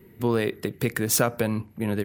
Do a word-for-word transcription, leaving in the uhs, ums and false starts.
They, they pick this up and, you know, they